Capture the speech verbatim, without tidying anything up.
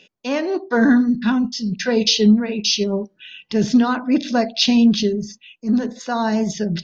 N-firm concentration ratio does not reflect changes in the size of